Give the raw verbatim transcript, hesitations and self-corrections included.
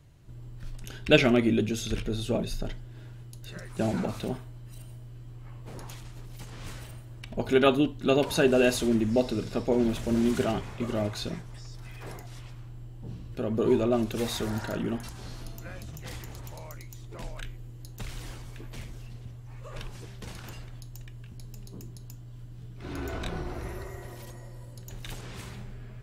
Lei c'ha una kill, giusto, si è preso su Alistar. Sì, andiamo a bot, va. Ho clearato la top side adesso, quindi bot tra poco mi spawnano i, gra i Grax. Però bro, io da là non te posso con un caglio, no?